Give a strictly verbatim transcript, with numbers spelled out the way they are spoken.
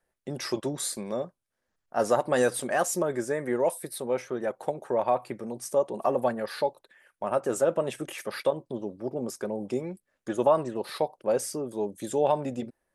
introducen, ne? Also hat man ja zum ersten Mal gesehen, wie Ruffy zum Beispiel ja Conqueror Haki benutzt hat und alle waren ja schockt. Man hat ja selber nicht wirklich verstanden, so worum es genau ging. Wieso waren die so schockt, weißt du? So, wieso haben die die